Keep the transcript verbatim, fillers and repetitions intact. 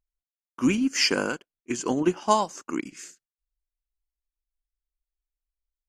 Grief shared is only half grief.